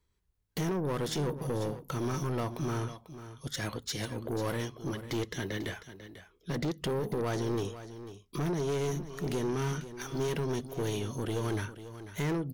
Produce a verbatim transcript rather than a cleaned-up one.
En owoto ci oo ka ma olok ma ocako cek ogure madit adada. Ladit to owacho ni man aye gin ma amiro me kweyo Oriona. En